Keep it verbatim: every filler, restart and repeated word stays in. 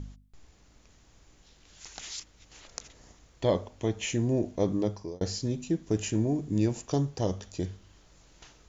так почему одноклассники почему не вконтакте